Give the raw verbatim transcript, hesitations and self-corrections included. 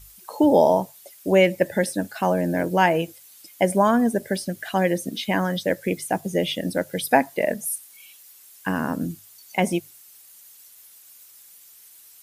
cool with the person of color in their life, as long as the person of color doesn't challenge their presuppositions or perspectives. Um, as you